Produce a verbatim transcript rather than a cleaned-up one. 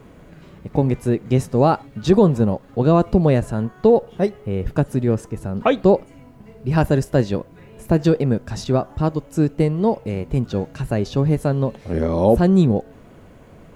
今月ゲストはジュゴンズの小川智也さんと、はいえー、深津亮介さんと、はい、リハーサルスタジオスタジオ M 柏パートにてんの、えー、店長笠井翔平さんのさんにんを